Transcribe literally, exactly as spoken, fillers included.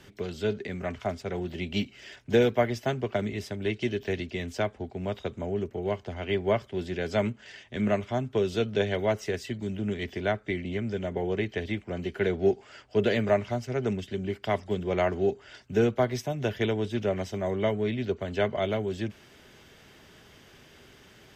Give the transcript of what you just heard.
په ضد عمران خان سره ودرېږي. د پاکستان په قومي اسمبلی کې د تحریک انصاف حکومت ختمولو په وخت هغه وخت وزیر اعظم عمران خان په ضد د هیواد سیاسي ګوندونو ائتلاف پی ډی ایم د ناباورۍ تحریک وړاندې کړی وو، خو د عمران خان سره د مسلم لیگ قاف ګوند ولاړ وو. د پاکستان داخله وزیر رانا ثناء الله ویلي د پنجاب اعلی وزیر